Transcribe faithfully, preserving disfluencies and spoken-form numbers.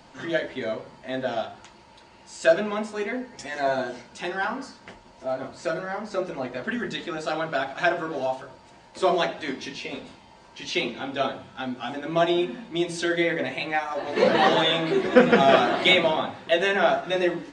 pre-I P O, and uh, seven months later, and uh, ten rounds, uh, no, seven rounds, something like that. Pretty ridiculous. I went back. I had a verbal offer, so I'm like, dude, cha-ching, cha-ching. I'm done. I'm I'm in the money. Me and Sergey are gonna hang out, we'll go bowling, uh, game on. And then uh, then they